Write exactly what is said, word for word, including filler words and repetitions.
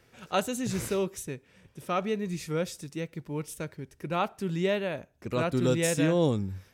Also es ist ja so gewesen. Der Fabian, die Schwester, die hat Geburtstag heute. Gratulieren! Gratulation!